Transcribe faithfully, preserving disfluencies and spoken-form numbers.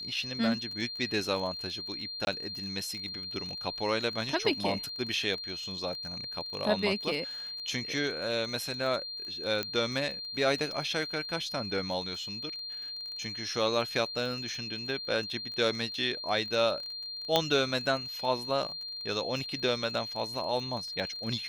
işinin Hı. bence büyük bir dezavantajı bu iptal edilmesi gibi bir durumu. Kaporayla bence Tabii çok ki. mantıklı bir şey yapıyorsun zaten hani kapora Tabii almakla. ki. Çünkü e, mesela e, dövme bir ayda aşağı yukarı kaç tane dövme alıyorsundur? Çünkü şu aralar fiyatlarını düşündüğünde bence bir dövmeci ayda on dövmeden fazla ya da on iki dövmeden fazla almaz. Gerçi on iki